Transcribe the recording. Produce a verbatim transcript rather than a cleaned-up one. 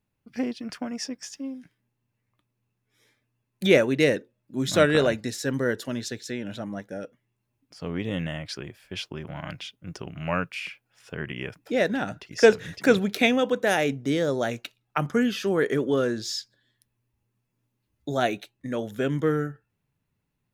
page in twenty sixteen? Yeah, we did. We started okay. it like December of twenty sixteen or something like that. So we didn't actually officially launch until March thirtieth. Yeah, no. Because because we came up with the idea, like, I'm pretty sure it was like November